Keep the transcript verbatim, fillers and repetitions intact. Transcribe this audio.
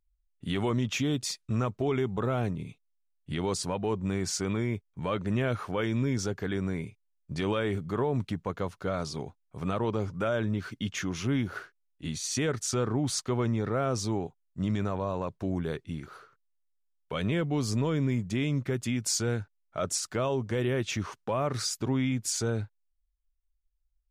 Его мечеть на поле брани, его свободные сыны в огнях войны закалены, дела их громки по Кавказу, в народах дальних и чужих, и сердца русского ни разу не миновала пуля их. По небу знойный день катится, от скал горячих пар струится,